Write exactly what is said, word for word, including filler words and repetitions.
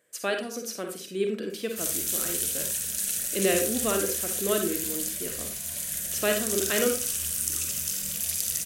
zweitausendzwanzig lebend in Tierversuchen eingesetzt. In der E U waren es fast neun Millionen Tiere. zweitausendeinundzwanzig